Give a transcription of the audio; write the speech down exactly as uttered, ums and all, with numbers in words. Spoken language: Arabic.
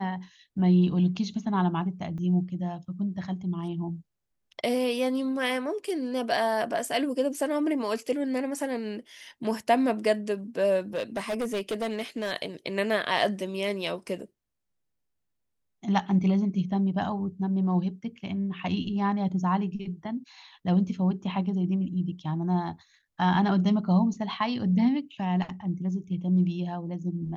ما يقولكيش مثلا على ميعاد التقديم وكده، فكنت دخلت معاهم. آه، يعني م- ممكن ابقى ابقى اساله كده، بس انا عمري ما قلت له ان انا مثلا مهتمه بجد ب- ب- بحاجه زي كده، ان احنا ان, ان انا اقدم يعني او كده. لا انت لازم تهتمي بقى وتنمي موهبتك، لان حقيقي يعني هتزعلي جدا لو انت فوتي حاجه زي دي من ايدك. يعني انا آه، انا قدامك اهو مثال حي قدامك، فلا انت لازم تهتمي بيها ولازم